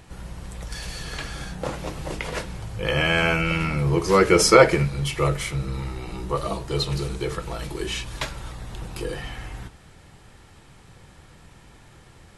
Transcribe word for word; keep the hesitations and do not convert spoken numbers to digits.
And looks like a second instruction, but oh, this one's in a different language. Okay.